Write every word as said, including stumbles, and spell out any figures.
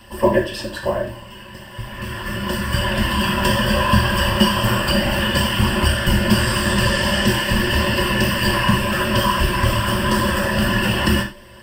Forget to subscribe.